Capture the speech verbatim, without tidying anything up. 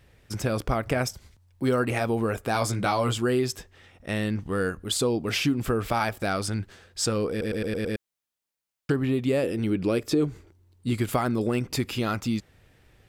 and Tales podcast. We already have over a thousand dollars raised, and we're we're so we're shooting for five thousand. So if, if, if you contributed yet and you would like to, you could find the link to Chianti's